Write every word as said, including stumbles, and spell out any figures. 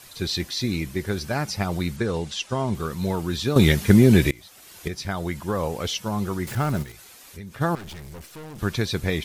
to succeed, because that's how we build stronger, more resilient communities. It's how we grow a stronger economy, encouraging the full participation